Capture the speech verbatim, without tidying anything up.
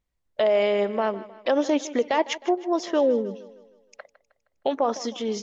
É uma, eu não sei explicar, tipo como se fosse um, como posso dizer?